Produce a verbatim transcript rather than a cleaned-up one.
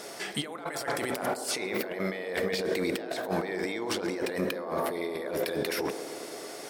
Hi haurà més activitats? Sí, farem més, més activitats. Com bé dius, el dia trenta vam fer el trenta sud.